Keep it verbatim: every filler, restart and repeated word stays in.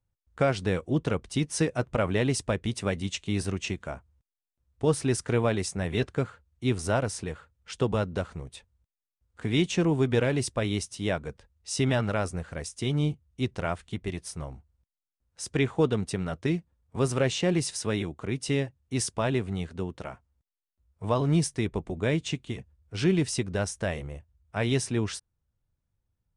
Каждое утро птицы отправлялись попить водички из ручейка. После скрывались на ветках и в зарослях, чтобы отдохнуть. К вечеру выбирались поесть ягод, семян разных растений и травки перед сном. С приходом темноты возвращались в свои укрытия и спали в них до утра. Волнистые попугайчики жили всегда стаями, а если уж